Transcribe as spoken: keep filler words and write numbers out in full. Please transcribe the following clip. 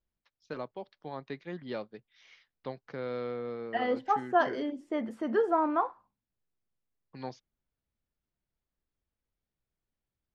C'est la porte pour intégrer l'I A V. Donc, Euh, euh, je pense que tu, ça, tu... euh, c'est c'est deux ans, non? Non,